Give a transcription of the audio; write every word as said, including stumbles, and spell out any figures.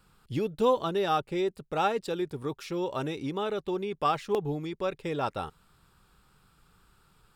યુદ્ધો અને આખેત પ્રાયચલિત વૃક્ષો અને ઈમારતોની પાર્શ્વભૂમિ પર ખેલાતાં.